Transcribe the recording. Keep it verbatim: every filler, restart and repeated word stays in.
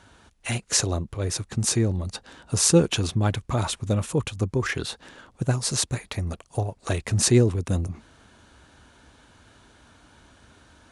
Excellent place of concealment, as searchers might have passed within a foot of the bushes without suspecting that aught lay concealed within them.